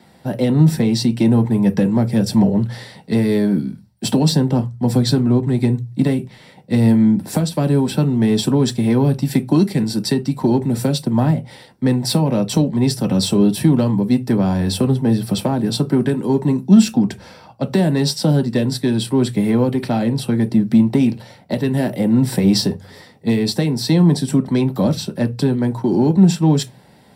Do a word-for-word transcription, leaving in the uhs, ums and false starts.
Der er anden fase i genåbningen af Danmark her til morgen. Øh, Storcentre må for eksempel åbne igen i dag. Øhm, først var det jo sådan med zoologiske haver, de fik godkendelse til, at de kunne åbne første maj, men så var der to ministre, der såede tvivl om, hvorvidt det var sundhedsmæssigt forsvarligt, og så blev den åbning udskudt. Og dernæst så havde de danske zoologiske haver det klare indtryk, at de ville blive en del af den her anden fase. Øh, Statens Serum Institut mente godt, at øh, man kunne åbne zoologisk